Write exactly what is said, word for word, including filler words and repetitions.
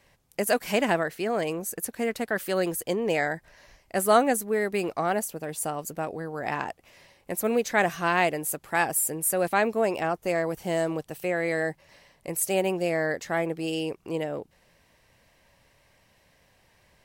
it's okay to have our feelings. It's okay to take our feelings in there as long as we're being honest with ourselves about where we're at. It's when we try to hide and suppress. And so if I'm going out there with him, with the farrier, and standing there trying to be, you know,